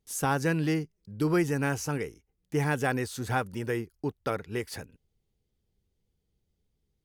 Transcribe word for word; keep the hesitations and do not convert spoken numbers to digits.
साजनले दुवैजना सँगै त्यहाँ जाने सुझाउ दिँदै उत्तर लेख्छन्।